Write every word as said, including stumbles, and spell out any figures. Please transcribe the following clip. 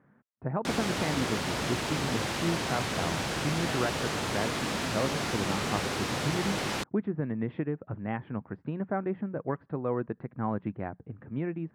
To help us understand these issues, we're speaking with Sue Krauskauer, Senior Director of Strategy and Intelligence for the Nonprofit Kids Community, which is an initiative of National Christina Foundation that works to lower the technology gap in communities